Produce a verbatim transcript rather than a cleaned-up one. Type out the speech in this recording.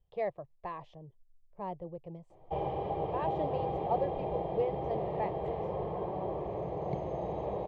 care for fashion," cried the Wickamus. "Fashion means other people's whims and fancies."